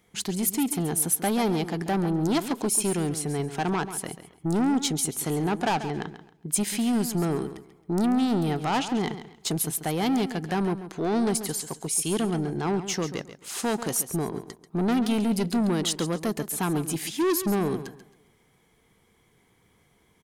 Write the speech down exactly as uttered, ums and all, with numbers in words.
что действительно состояние, когда мы не фокусируемся на информации, не учимся целенаправленно, diffuse mode, не менее важное, чем состояние, когда мы полностью сфокусированы на учебе, focused mode. Многие люди думают, что вот этот самый diffuse mode